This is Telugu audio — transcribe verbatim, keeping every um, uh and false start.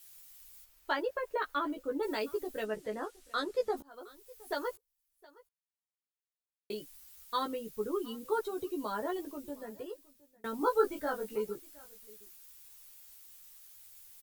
పని పట్ల ఆమెకున్న నైతిక ప్రవర్తన, అంకితభావం ఆమె ఇప్పుడు ఇంకో చోటికి మారాలనుకుంటుందంటే నమ్మబుద్ధి కావట్లేదు.